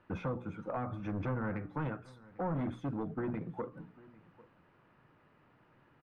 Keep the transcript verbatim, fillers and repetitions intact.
the shelters with oxygen-generating plants, or use suitable breathing equipment.